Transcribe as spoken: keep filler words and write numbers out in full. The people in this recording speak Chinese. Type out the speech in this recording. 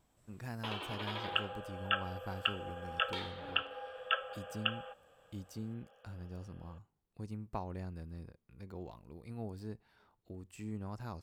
你看它的菜单写说不提供 WiFi， 所以我原本也对应过，已经已经啊那叫什么？我已经爆量的那个那个网络，因为我是五 G， 然后它有